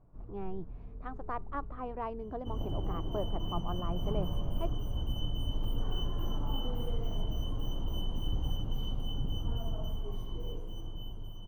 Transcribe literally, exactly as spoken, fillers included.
ไงทางสตาร์ทอัพไทยรายหนึ่งเขาเลยมองเห็นโอกาสเปิดแพลตฟอร์มออนไลน์ซะเลยให้